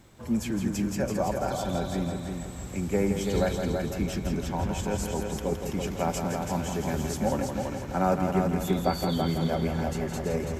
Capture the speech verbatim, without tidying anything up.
Through the details of that, and I've been engaged directly with the Taoiseach and the Taoiseach. I spoke to both the Taoiseach last night, Taoiseach again this morning, and I'll be giving you feedback on the meeting that we had here today.